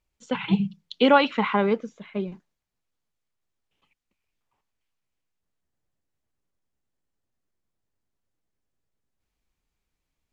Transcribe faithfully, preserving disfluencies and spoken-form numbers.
الصحي. ايه رأيك في الحلويات الصحية؟